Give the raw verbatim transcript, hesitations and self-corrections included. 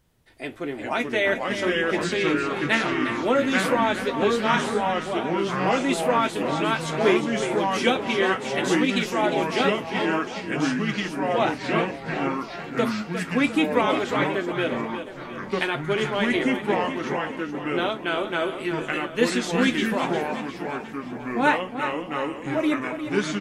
And put him and right put there right so there, you can see him. Now, one of these frogs that does not one of these frogs that does not squeak will jump here, and Squeaky Frog will jump here, and Squeaky Frog will jump here. The Squeaky Frog was right there in the middle. And I put him right here. Squeaky Frog was right there in the middle. No, no, no. This is Squeaky Frog. What? No, no. What do you? This is